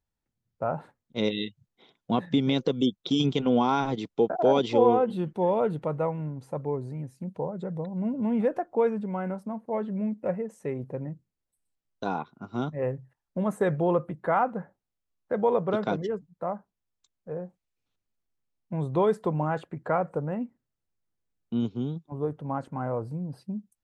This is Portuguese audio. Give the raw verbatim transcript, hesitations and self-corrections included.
tá? É, uma pimenta biquinho que não arde, pô, É, pode, ô, pode, pode, para dar um saborzinho assim, pode, é bom. Não, não inventa coisa demais, não, senão foge muito da receita, né? tá, aham, É. Uma cebola picada, cebola branca picadinho. mesmo, tá? É. Uns dois tomates picados também, Uhum, uns dois tomates maiorzinhos assim.